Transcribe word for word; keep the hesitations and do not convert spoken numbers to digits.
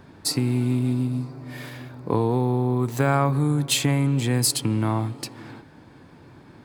See, O thou who changest not,